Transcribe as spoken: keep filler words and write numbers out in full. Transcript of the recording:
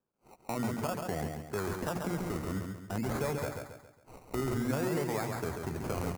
On the platform, there is customer service and a shelter. There is no level access to the tunnel.